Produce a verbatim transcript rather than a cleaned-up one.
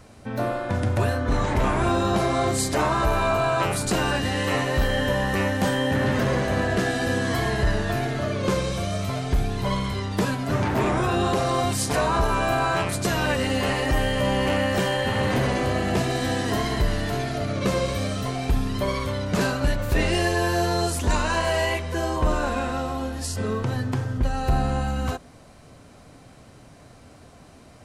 When the world stops turning, when the world stops turning, well, it feels like the world is slowing down.